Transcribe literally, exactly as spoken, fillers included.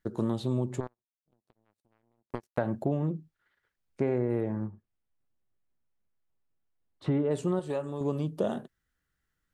se conoce mucho Cancún, que sí, es una ciudad muy bonita.